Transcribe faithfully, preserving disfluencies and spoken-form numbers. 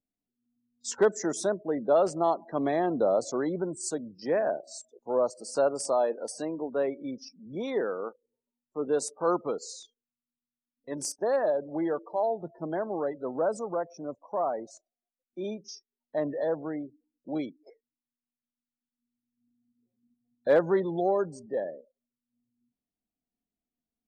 Scripture simply does not command us or even suggest for us to set aside a single day each year for this purpose. Instead, we are called to commemorate the resurrection of Christ each and every week. Every Lord's Day